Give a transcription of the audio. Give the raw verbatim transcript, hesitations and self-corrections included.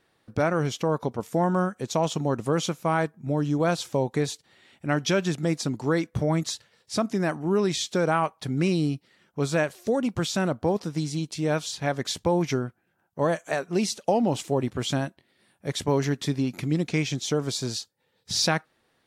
better historical performer. It's also more diversified, more U S focused. And our judges made some great points. Something that really stood out to me was that forty percent of both of these E T Fs have exposure, or at least almost forty percent exposure to the communication services sector.